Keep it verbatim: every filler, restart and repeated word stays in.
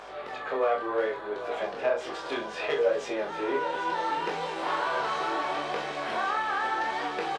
to collaborate with the fantastic students here at I C M T.